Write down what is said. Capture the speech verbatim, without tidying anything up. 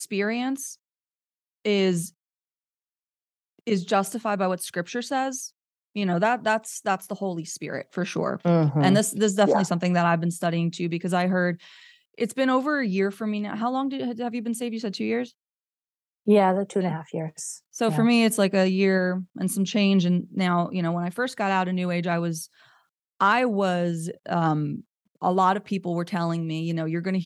experience is is justified by what Scripture says, you know, that that's that's the Holy Spirit for sure. Mm-hmm. And this this is definitely yeah. something that I've been studying too, because I heard it's been over a year for me now. How long did have you been saved? You said two years? Yeah, the two and a half years. So yeah. for me, it's like a year and some change. And now, you know, when I first got out of New Age, I was, I was, um, a lot of people were telling me, you know, you're going to